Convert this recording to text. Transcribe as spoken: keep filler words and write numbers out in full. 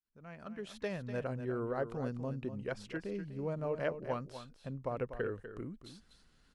Then I understand that on your arrival in London yesterday, you went out at once and bought a pair of boots?